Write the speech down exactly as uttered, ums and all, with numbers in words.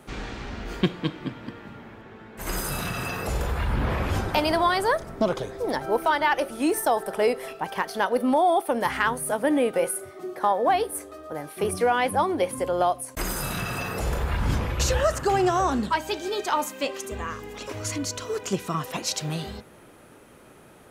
Any the wiser? Not a clue. No, we'll find out if you solve the clue by catching up with more from the House of Anubis. Can't wait? Well then feast your eyes on this little lot. What's going on? I think you need to ask Victor that. It all sounds totally far-fetched to me.